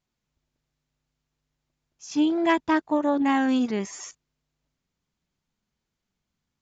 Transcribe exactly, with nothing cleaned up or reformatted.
新型コロナウイルス